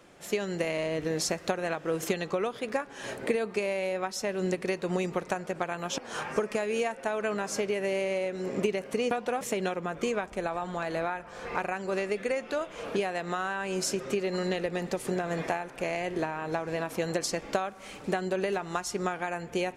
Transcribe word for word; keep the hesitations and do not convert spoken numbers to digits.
del sector de la producción ecológica. Creo que va a ser un decreto muy importante para nosotros porque había hasta ahora una serie de directrices y normativas que la vamos a elevar a rango de decreto y además insistir en un elemento fundamental que es la, la ordenación del sector, dándole las máximas garantías